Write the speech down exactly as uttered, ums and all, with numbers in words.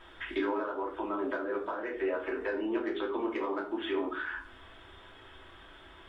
Y luego la labor fundamental de los padres es hacerte al niño que esto es como que va a una excursión.